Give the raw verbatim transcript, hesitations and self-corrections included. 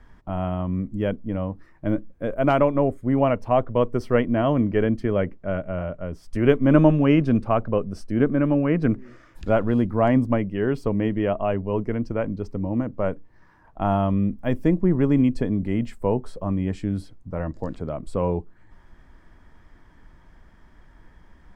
Um, yet, you know, and and I don't know if we want to talk about this right now and get into like a, a, a student minimum wage and talk about the student minimum wage, and that really grinds my gears. So maybe I, I will get into that in just a moment. But um, I think we really need to engage folks on the issues that are important to them. So